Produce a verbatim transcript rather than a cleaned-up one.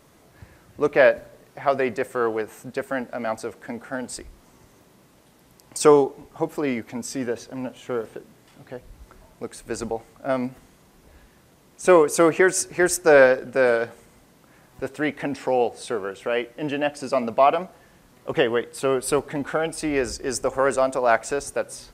look at how they differ with different amounts of concurrency. So hopefully you can see this. I'm not sure if it, okay, looks visible. Um, so so here's, here's the, the, the three control servers, right? Nginx is on the bottom. Okay, wait, so, so concurrency is, is the horizontal axis. That's